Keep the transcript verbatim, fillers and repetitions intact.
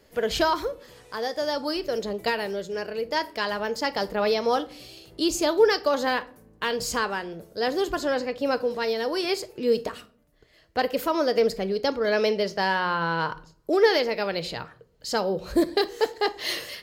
Però això, a data d'avui, doncs encara no és una realitat, cal avançar, cal treballar molt, i si alguna cosa en saben les dues persones que aquí m'acompanyen avui és lluitar. Perquè fa molt de temps que lluiten, probablement des de... Una des que va néixer, segur.